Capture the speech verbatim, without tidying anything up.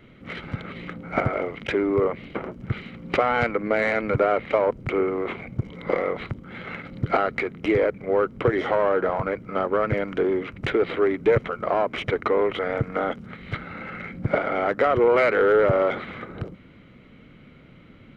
uh, to uh, find a man that I thought uh, uh, I could get, and worked pretty hard on it, and I run into two or three different obstacles, and uh, uh, I got a letter uh,